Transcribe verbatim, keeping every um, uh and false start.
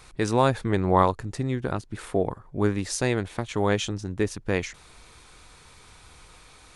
His life, meanwhile, continued as before, with the same infatuations and dissipation.